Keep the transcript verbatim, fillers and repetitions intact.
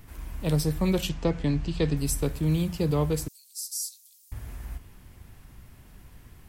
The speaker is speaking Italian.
È la seconda città più antica degli Stati Uniti ad ovest del Mississippi.